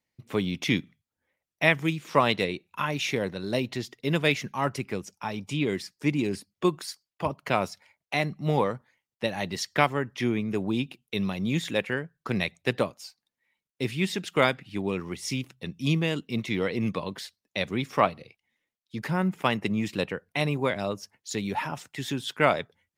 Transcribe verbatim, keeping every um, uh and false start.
for you too. Every Friday, I share the latest innovation articles, ideas, videos, books, podcasts, and more that I discovered during the week in my newsletter, Connect the Dots. If you subscribe, you will receive an email into your inbox every Friday. You can't find the newsletter anywhere else, so you have to subscribe